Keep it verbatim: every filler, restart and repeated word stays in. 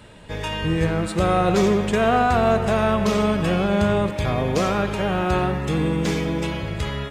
yang selalu datang menertawakanku.